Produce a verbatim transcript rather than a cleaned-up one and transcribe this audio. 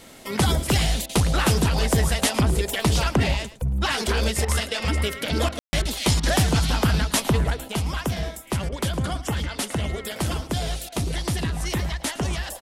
Don't scared. Long time we say them must take them champagne. Long time we say them must take them not dead. Hey, Rasta man a come to right them money. And who them come try and me say who them come there. Things in a sea I tell you yes.